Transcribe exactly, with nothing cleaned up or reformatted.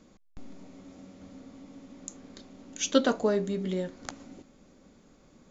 что такое библия